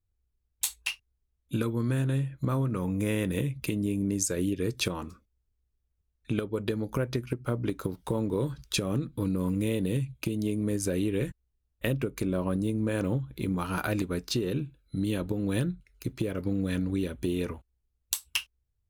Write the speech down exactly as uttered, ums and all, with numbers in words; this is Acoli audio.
Lobo mene ma onong ngene ki nying ni Zaire chon. Lobo Democratic Republic of Congo chon onong ngene ki nying me Zaire, ento kiloko nying meno i mwaka alip acel mia abungwen ki pyera abungwen wi abiro.